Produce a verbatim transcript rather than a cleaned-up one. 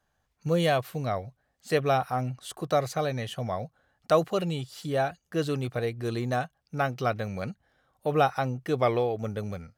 मैया फुंआव जेब्ला आं स्कुटार सालायनाय समाव दाउफोरनि खिआ गोजौनिफ्राय गोलैना नांद्लादोंमोन अब्ला आं गोबाल' मोनदोंमोन।